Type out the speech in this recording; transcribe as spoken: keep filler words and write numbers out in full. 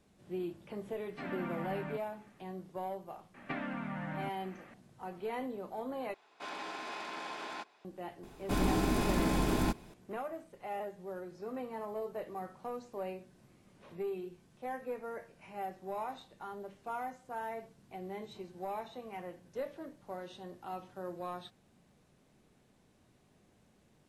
the considered to be the labia and vulva. And again, you only that is necessary. Notice as we're zooming in a little bit more closely, the caregiver has washed on the far side, and then she's washing at a different portion of her wash.